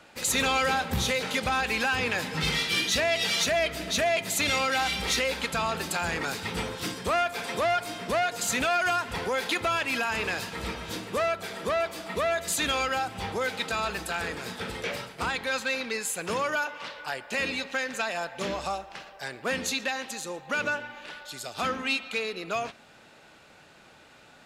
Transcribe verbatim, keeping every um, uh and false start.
Sinora, shake your body line. Shake, shake, shake, Sinora, shake it all the time. Work, work, work, Sinora, work your body line. Work, work, work, Sinora, work it all the time. My girl's name is Sonora. I tell you friends, I adore her. And when she dances, oh brother, she's a hurricane in her.